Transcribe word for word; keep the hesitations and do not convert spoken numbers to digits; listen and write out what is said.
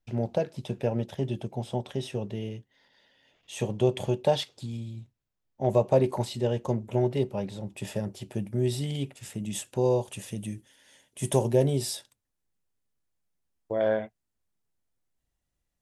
mentale qui te permettrait de te concentrer sur des, sur d'autres tâches qui, on va pas les considérer comme glandées. Par exemple, tu fais un petit peu de musique, tu fais du sport, tu fais du, tu t'organises. Ouais.